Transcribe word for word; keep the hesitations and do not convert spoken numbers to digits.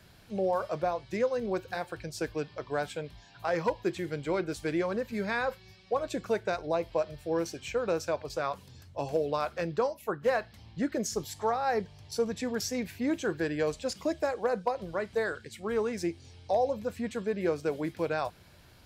more about dealing with African cichlid aggression. I hope that you've enjoyed this video, and if you have, why don't you click that like button for us? It sure does help us out a whole lot. And don't forget, you can subscribe so that you receive future videos. Just click that red button right there. It's real easy. All of the future videos that we put out.